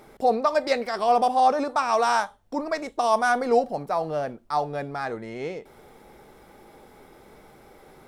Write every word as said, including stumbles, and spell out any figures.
ผมต้องไปเปลี่ยนกับกรปภ.ด้วยหรือเปล่าล่ะคุณก็ไม่ติดต่อมาไม่รู้ผมจะเอาเงินเอาเงินมาเดี๋ยวนี้